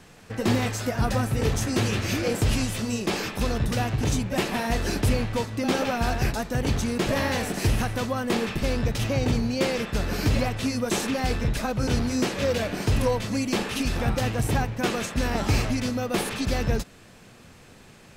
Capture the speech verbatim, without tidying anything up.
The match で合わせる Treaty Excuse me このトラックしば全国で回る当たりじゅうバンス片割れのペンが剣に見えるか野球はしないが被るニューエラードープリリーキッカーだがサッカーはしない昼間は好きだが